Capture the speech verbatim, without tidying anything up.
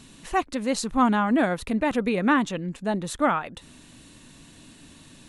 The effect of this upon our nerves can better be imagined than described.